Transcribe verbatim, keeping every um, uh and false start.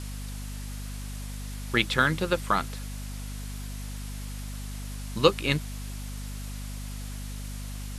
Return to the front. Look in